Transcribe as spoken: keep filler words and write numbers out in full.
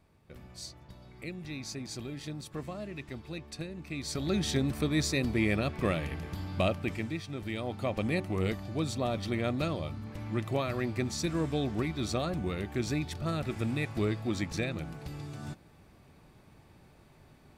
M G C Solutions provided a complete turnkey solution for this N B N upgrade, but the condition of the old copper network was largely unknown, requiring considerable redesign work as each part of the network was examined.